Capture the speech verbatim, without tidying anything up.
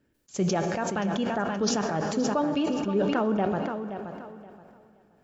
Sejak kapan kitab pusaka Cukong Pit Liu kau dapat?